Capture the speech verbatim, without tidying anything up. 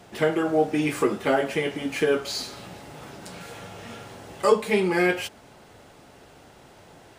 Contender will be for the tag championships. Okay match.